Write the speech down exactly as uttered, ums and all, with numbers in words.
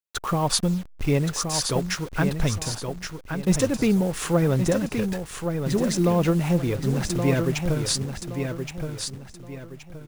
craftsman, pianist, sculptor, and painter. Instead of being more frail and delicate, he's always larger and heavier than that of the average person.